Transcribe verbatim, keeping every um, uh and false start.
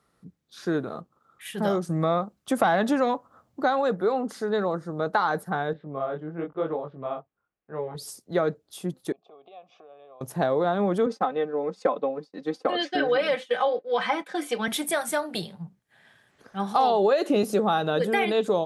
是的，还有是的。什么，就反正这种，我感觉我也不用吃那种什么大餐，什么就是各种什么那种西要去酒酒店吃的那种菜，我感觉我就想念这种小东西，就小对对对，吃什么的。我也是哦，我还特喜欢吃酱香饼，然后哦，我也挺喜欢的，对，就是但是那种